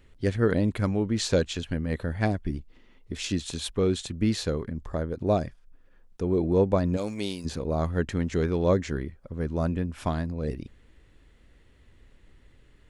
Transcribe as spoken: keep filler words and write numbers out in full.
yet her income will be such as may make her happy, if she is disposed to be so in private life, though it will by no means allow her to enjoy the luxury of a London fine lady.